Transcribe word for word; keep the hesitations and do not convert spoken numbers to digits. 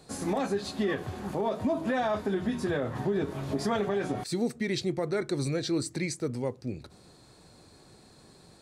Смазочки. Вот. Ну, для автолюбителя будет максимально полезно. Всего в перечне подарков значилось триста два пункта.